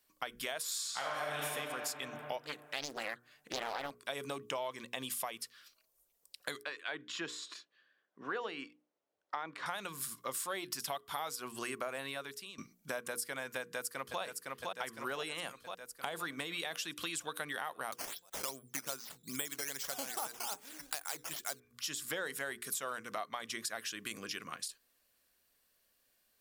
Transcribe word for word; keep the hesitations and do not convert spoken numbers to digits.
I guess I don't have any favorites in, all, in anywhere. You know, I don't. I have no dog in any fight. I, I, I just really, I'm kind of afraid to talk positively about any other team that, that's gonna that, that's gonna play. That's gonna play. That's I really play. am. That's gonna Ivory, play. maybe actually please work on your out route. So because maybe they're gonna shut down your I, I just I'm just very very concerned about my Jinx actually being legitimized.